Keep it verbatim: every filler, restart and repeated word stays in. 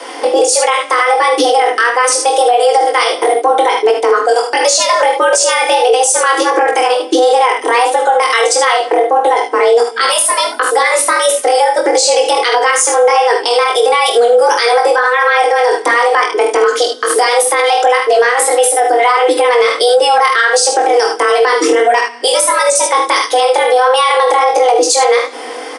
പിരിച്ചുവിടാൻ താലിബാൻ ഭീകരർ ആകാശത്തേക്ക് വെടിയുതിർത്തതായി റിപ്പോർട്ടുകൾ വ്യക്തമാക്കുന്നു. പ്രതിഷേധം റിപ്പോർട്ട് ചെയ്യാനെത്തിയ വിദേശ മാധ്യമ പ്രവർത്തകരെ ഭീകരർ റൈഫിൾ കൊണ്ട് അടിച്ചതായി റിപ്പോർട്ടുകൾ പറയുന്നു. അതേസമയം അഫ്ഗാനിസ്ഥാനിൽ സ്ത്രീകൾക്ക് പ്രതിഷേധിക്കാൻ അവകാശമുണ്ടായെന്നും എന്നാൽ ഇതിനായി മുൻകൂർ അനുമതി വാങ്ങണമായിരുന്നുവെന്നും താലിബാൻ വ്യക്തമാക്കി. അഫ്ഗാനിസ്ഥാനിലേക്കുള്ള വിമാന സർവീസുകൾ പുനരാരംഭിക്കണമെന്ന് ഇന്ത്യയോട് ആവശ്യപ്പെട്ടിരുന്നു താലിബാൻ ഭരണകൂടം. ഇത് സംബന്ധിച്ച കത്ത് കേന്ദ്ര വ്യോമയാന മന്ത്രാലയത്തിന് ലഭിച്ചുവെന്ന്